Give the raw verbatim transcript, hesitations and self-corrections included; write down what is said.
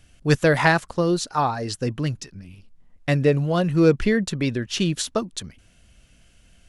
With their half-closed eyes, they blinked at me, and then one who appeared to be their chief spoke to me.